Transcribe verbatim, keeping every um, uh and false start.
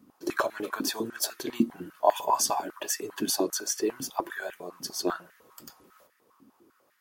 Die Kommunikation mit Satelliten, auch außerhalb des Intelsat-Systems, abgehört worden zu sein.